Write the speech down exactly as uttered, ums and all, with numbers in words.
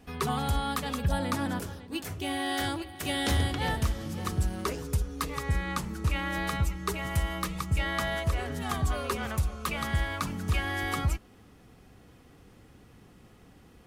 Oh, got me calling on a weekend, weekend, yeah.